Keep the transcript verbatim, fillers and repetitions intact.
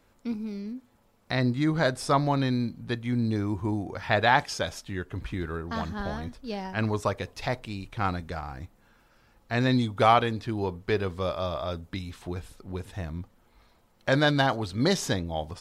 Mm-hmm. And you had someone in that you knew who had access to your computer at uh-huh. one point. Yeah. And was like a techie kind of guy. And then you got into a bit of a, a, a beef with, with him. And then that was missing all of a